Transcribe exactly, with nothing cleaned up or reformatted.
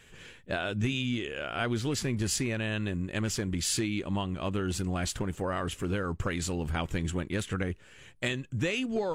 Uh, the uh, I was listening to C N N and M S N B C, among others, in the last twenty-four hours for their appraisal of how things went yesterday, and they were